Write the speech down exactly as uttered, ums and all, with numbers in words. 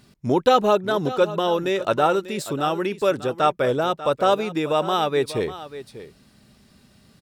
મોટાભાગના મુકદ્દમાઓને અદાલતી સુનાવણી પર જતા પહેલા પતાવી દેવામાં આવે છે.